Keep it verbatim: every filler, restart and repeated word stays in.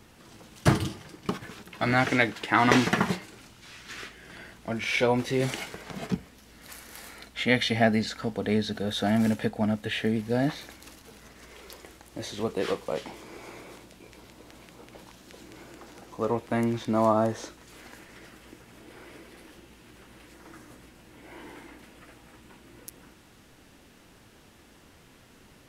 I'm not going to count them. I'll just show them to you. She actually had these a couple days ago, so I am going to pick one up to show you guys. This is what they look like. Little things, no eyes.